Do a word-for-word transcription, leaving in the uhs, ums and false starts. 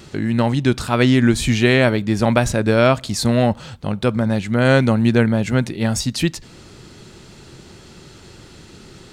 une envie de travailler le sujet avec des ambassadeurs qui sont dans le top management, dans le middle management et ainsi de suite.